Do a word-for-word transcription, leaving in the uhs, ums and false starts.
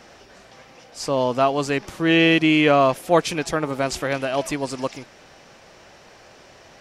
So that was a pretty uh, fortunate turn of events for him that L T wasn't looking.